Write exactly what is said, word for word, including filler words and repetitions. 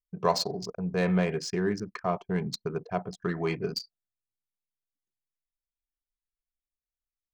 Brussels and there made a series of cartoons for the tapestry weavers.